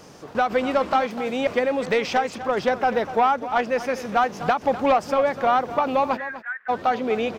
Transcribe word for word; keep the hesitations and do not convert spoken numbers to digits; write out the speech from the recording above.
Da Avenida Otávio Mirim, queremos deixar esse projeto adequado às necessidades da população e, é claro, com a nova Otávio Mirim.